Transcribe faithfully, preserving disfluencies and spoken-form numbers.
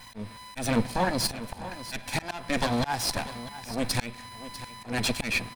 is an important step that cannot be the last step that we take on education.